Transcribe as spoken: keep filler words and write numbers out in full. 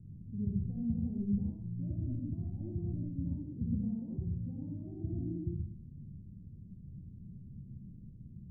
diyor Ramazan ayında ve çocuklar ayın on beşinden itibaren Ramazan'a böyle bir